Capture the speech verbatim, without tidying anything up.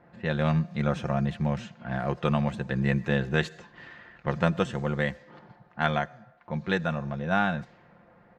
Castilla y León y los organismos eh, autónomos dependientes de esta. Por tanto, se vuelve a la completa normalidad.